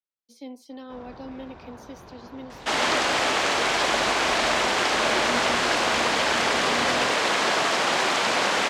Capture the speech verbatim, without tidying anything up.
Cincinnati Dominican Sisters Ministry.